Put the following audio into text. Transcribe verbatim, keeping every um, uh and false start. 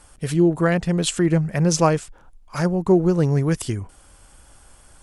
If you will grant him his freedom and his life, I will go willingly with you."